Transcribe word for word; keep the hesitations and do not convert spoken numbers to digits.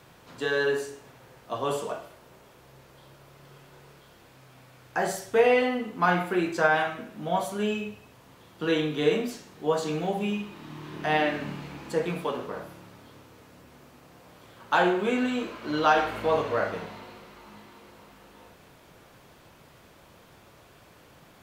just a housewife. I spend my free time mostly playing games, watching movies, and taking photographs. I really like photographing.